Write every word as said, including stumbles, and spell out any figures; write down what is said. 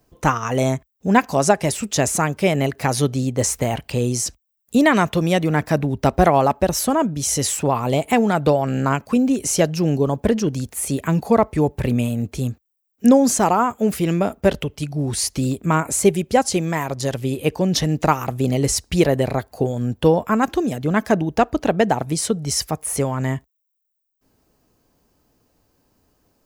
tale, una cosa che è successa anche nel caso di The Staircase. In Anatomia di una caduta, però, la persona bisessuale è una donna, quindi si aggiungono pregiudizi ancora più opprimenti. Non sarà un film per tutti i gusti, ma se vi piace immergervi e concentrarvi nelle spire del racconto, Anatomia di una caduta potrebbe darvi soddisfazione.